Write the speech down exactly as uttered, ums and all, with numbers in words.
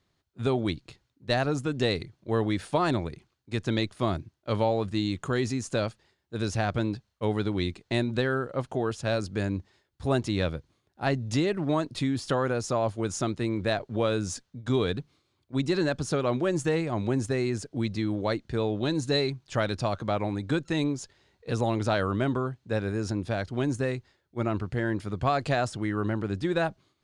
the week. That is the day where we finally get to make fun of all of the crazy stuff that has happened over the week. And there, of course, has been plenty of it. I did want to start us off with something that was good. We did an episode on Wednesday. On Wednesdays, we do White Pill Wednesday, try to talk about only good things, as long as I remember that it is, in fact, Wednesday. When I'm preparing for the podcast, we remember to do that.